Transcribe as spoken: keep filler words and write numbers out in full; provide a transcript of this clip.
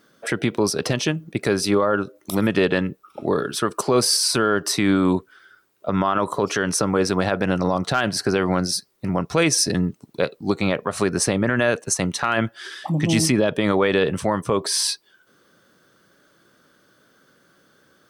for people's attention because you are limited and we're sort of closer to a monoculture in some ways than we have been in a long time, just because everyone's in one place and looking at roughly the same internet at the same time. Mm-hmm. Could you see that being a way to inform folks?